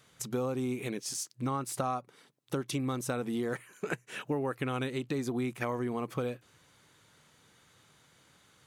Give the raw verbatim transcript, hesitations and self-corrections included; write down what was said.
ability, and it's just nonstop, thirteen months out of the year. We're working on it, eight days a week, however you want to put it.